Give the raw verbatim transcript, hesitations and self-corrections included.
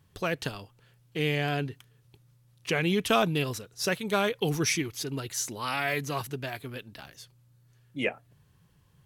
plateau. And Johnny Utah nails it. Second guy overshoots and like slides off the back of it and dies. Yeah.